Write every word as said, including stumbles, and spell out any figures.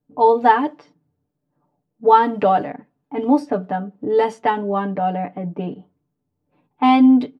All that, one dollar, and most of them less than one dollar a day. And